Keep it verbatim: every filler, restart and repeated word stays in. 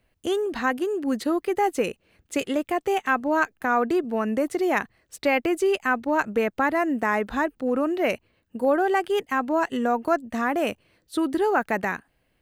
ᱤᱧ ᱵᱷᱟᱹᱜᱤᱧ ᱵᱩᱡᱷᱟᱹᱣ ᱠᱮᱫᱟ ᱡᱮ ᱪᱮᱫ ᱞᱮᱠᱟᱛᱮ ᱟᱵᱚᱣᱟᱜ ᱠᱟᱹᱣᱰᱤ ᱵᱚᱱᱫᱮᱡ ᱨᱮᱭᱟᱜ ᱥᱴᱨᱟᱴᱮᱡᱤ ᱟᱵᱚᱣᱟᱜ ᱵᱮᱯᱟᱨᱟᱱ ᱫᱟᱭᱵᱷᱟᱨ ᱯᱩᱨᱩᱱ ᱨᱮ ᱜᱚᱲᱚ ᱞᱟᱹᱜᱤᱫ ᱟᱵᱚᱣᱟᱜ ᱞᱚᱜᱚᱫ ᱫᱷᱟᱲ ᱮ ᱥᱩᱫᱷᱨᱟᱹᱣ ᱟᱠᱟᱫᱟ ᱾